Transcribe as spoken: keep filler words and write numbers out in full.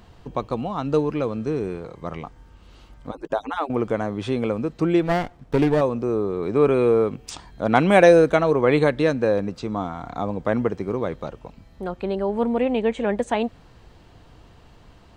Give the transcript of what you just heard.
பக்கமும் அந்த ஊரில் வந்து வரலாம். வந்துட்டாங்கன்னா அவங்களுக்கான விஷயங்களை வந்து துல்லியமாக தெளிவாக வந்து இது ஒரு நன்மை அடைவதற்கான ஒரு வழிகாட்டியை அந்த நிச்சயமாக அவங்க பயன்படுத்திக்கிற வாய்ப்பாக இருக்கும். ஓகே, நீங்கள் ஒவ்வொரு முறையும் நிகழ்ச்சியில் வந்துட்டு சைன்